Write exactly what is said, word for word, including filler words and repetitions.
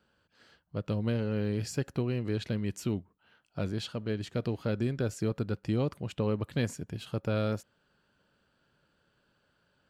ואתה אומר, יש סקטורים ויש להם ייצוג. אז יש לך בלשכת עורכי הדין, תעשיות הדתיות, כמו שאתה רואה בכנסת. יש לך את